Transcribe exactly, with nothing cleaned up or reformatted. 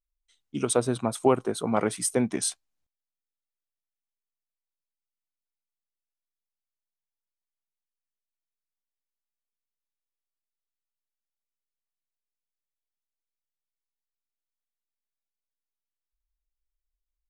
y los haces más fuertes o más resistentes.